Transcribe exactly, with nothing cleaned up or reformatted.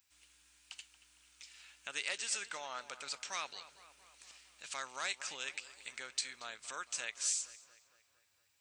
Now the edges are gone, but there's a problem. If I right click and go to my vertex